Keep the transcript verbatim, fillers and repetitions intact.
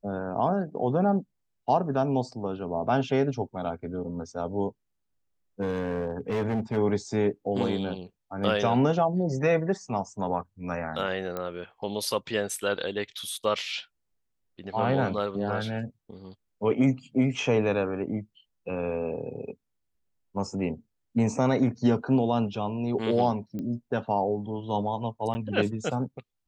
Ee, ama o dönem harbiden nasıldı acaba? Ben şeye de çok merak ediyorum mesela bu e, evrim teorisi olayını. Hmm, Hani aynen. canlı canlı izleyebilirsin aslında baktığında yani. Aynen abi. Homo sapiensler, Electus'lar, bilmem Aynen onlar bunlar. yani Hı hı. o ilk ilk şeylere böyle ilk e, nasıl diyeyim insana ilk yakın olan canlıyı Hı o hı. anki ilk defa olduğu zamana falan gidebilsen